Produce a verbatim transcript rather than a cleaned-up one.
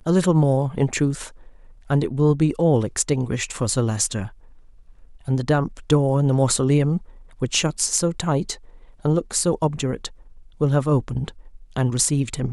A little more, in truth, and it will be all extinguished for Sir Leicester. And the damp door in the mausoleum, which shuts so tight and looks so obdurate, will have opened and received him.